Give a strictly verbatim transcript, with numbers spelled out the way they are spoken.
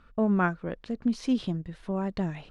Oh, Margaret, let me see him before I die.